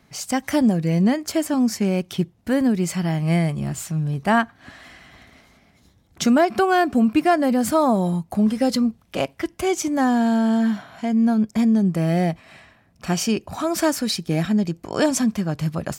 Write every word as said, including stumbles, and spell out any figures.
시작한 노래는 최성수의 기쁜 우리 사랑은 이었습니다. 주말 동안 봄비가 내려서 공기가 좀 깨끗해지나 했는, 했는데 다시 황사 소식에 하늘이 뿌연 상태가 돼버렸,